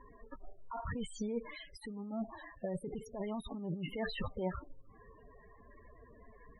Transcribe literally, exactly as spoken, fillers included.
apprécié ce moment, euh, cette expérience qu'on est venu faire sur Terre.